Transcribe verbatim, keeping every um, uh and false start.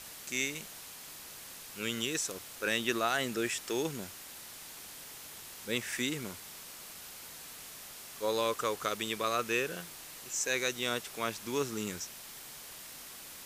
que no início, ó, prende lá em dois turnos, bem firme, ó. Coloca o cabinho de baladeira e segue adiante com as duas linhas.